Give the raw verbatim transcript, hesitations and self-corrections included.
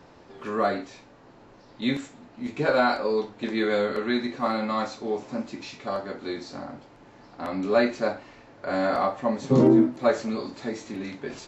Great. You've, you get that, it'll give you a, a really kind of nice authentic Chicago blues sound. And later uh, I promise we'll do, play some little tasty lead bits.